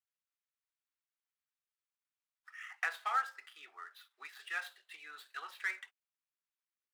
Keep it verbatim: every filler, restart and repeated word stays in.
As far as the keywords, we suggest to use Illustrate